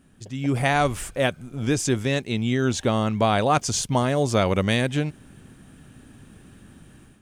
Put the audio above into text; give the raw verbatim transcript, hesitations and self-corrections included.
Do you have at this event in years gone by lots of smiles, I would imagine?